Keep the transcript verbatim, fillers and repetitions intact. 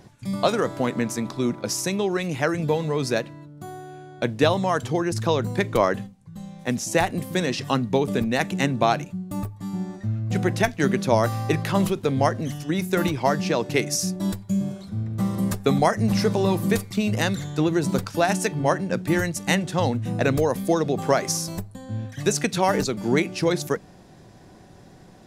Other appointments include a single-ring herringbone rosette, a Delmar tortoise-colored pickguard, and satin finish on both the neck and body. To protect your guitar, it comes with the Martin three thirty hardshell case. The Martin triple oh fifteen M delivers the classic Martin appearance and tone at a more affordable price. This guitar is a great choice for